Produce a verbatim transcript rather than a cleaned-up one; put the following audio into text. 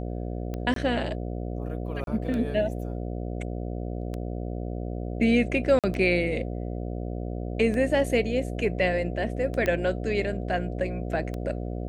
Ajá. No recordaba que lo había visto. Sí, es que como que es de esas series que te aventaste, pero no tuvieron tanto impacto.